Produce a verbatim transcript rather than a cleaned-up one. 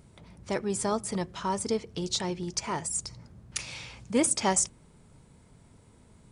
that results in a positive H I V test. This test